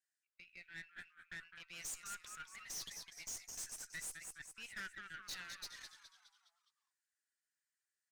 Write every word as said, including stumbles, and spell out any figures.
you know, and, and, and maybe as part of our ministry, we may say this is the best thing that we have in our church.